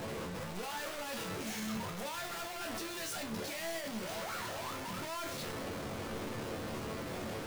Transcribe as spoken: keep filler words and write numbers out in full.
Why would I... Why would I want to do this again? Fuck!